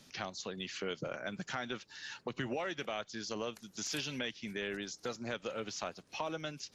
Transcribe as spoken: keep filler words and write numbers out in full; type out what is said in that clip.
council any further. And the kind of what we're worried about is a lot of the decision making there is doesn't have the oversight of Parliament.